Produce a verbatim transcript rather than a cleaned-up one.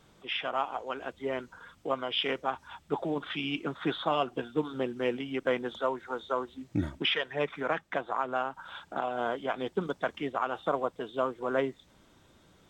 الشرائع والأديان وما شابه، بيكون في انفصال بالذمة المالية بين الزوج والزوجة. نعم. مشان هيك يركز على آه يعني يتم التركيز على ثروة الزوج وليس